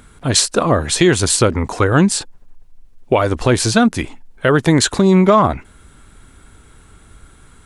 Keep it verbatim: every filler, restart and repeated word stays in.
My stars, here's a sudden clearance. Why, the place is empty. Everything's clean gone.